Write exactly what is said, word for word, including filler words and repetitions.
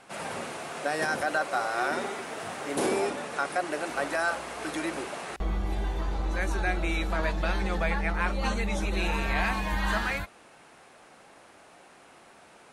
Dan yang akan datang ini akan dengan harga tujuh ribu. Saya sedang di Palembang nyobain L R T-nya di sini ya. Sama ini